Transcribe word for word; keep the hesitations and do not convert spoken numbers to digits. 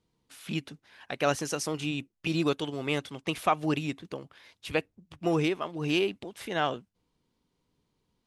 Conflito, aquela sensação de perigo a todo momento, não tem favorito. Então, tiver que morrer, vai morrer e ponto final.